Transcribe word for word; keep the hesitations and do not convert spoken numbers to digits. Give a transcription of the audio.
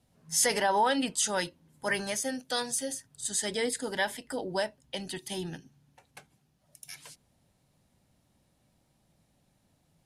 Se grabó en Detroit por en ese entonces su sello discográfico Web Entertainment.